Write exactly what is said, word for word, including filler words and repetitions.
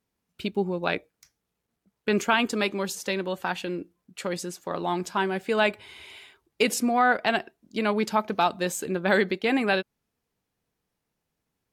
people who have like been trying to make more sustainable fashion choices for a long time. I feel like it's more, and you know, we talked about this in the very beginning, that